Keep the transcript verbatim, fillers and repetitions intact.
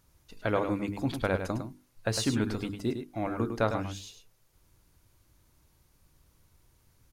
alors nommé comte palatin, assume l'autorité en Lotharingie.